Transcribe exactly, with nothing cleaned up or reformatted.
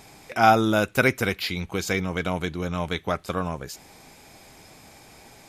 al tre tre cinque sei nove nove due nove quattro nove.